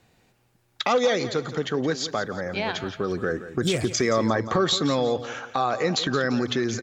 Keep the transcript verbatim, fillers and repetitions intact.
Oh, yeah, you took a picture with Spider-Man, yeah. which was really great, which yeah. you could see on my personal uh, Instagram, which is